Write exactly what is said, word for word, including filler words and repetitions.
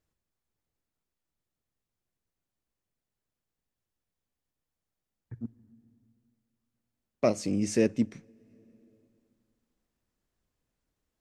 Pá, sim, isso é tipo.